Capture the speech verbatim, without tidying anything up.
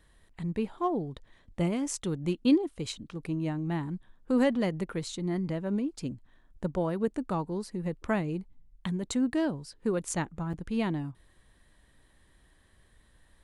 And behold, there stood the inefficient-looking young man who had led the Christian Endeavour meeting, the boy with the goggles who had prayed, and the two girls who had sat by the piano.